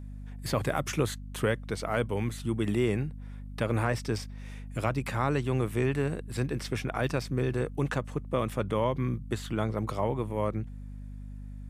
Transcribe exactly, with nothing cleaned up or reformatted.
ist auch der Abschlusstrack des Albums Jubiläen. Darin heißt es, radikale junge Wilde sind inzwischen altersmilde, unkaputtbar und verdorben, bis zu langsam grau geworden.